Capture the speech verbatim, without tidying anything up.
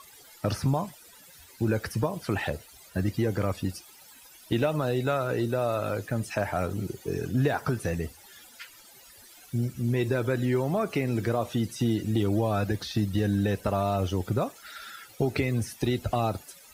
رسمه ولا كتبه في الحيط، هذيك هي غرافيتي. الا ما الا الا كانت صحيحه اللي عقلت عليه. مي دابا اليوم كاين الغرافيتي اللي هو هذاك الشيء ديال ليطراج وكذا، وكاين ستريت ارت